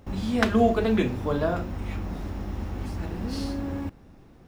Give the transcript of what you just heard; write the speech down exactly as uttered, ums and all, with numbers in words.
เฮียลูกก็ตั้งหนึ่งคนแล้ว